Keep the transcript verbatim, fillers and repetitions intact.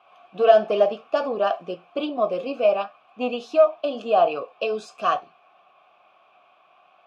Durante la dictadura de Primo de Rivera dirigió el diario Euskadi.